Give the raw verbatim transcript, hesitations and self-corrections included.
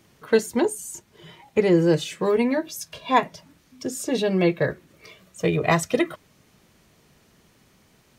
Christmas. It is a Schrodinger's cat decision maker. So you ask it a